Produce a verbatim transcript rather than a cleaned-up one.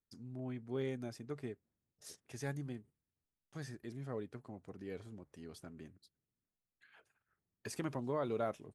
Es muy buena. Siento que, que ese anime, pues, es, es mi favorito como por diversos motivos también. Es que me pongo a valorarlo.